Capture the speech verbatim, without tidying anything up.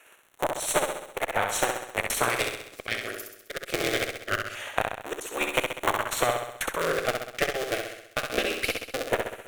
also has an exciting flavor community here. Uh, this week marks a turn of people that uh, many people